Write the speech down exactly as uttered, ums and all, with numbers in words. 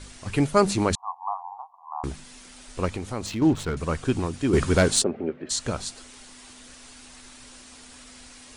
I can fancy myself marrying that man, but I can fancy also that I could not do it without something of disgust.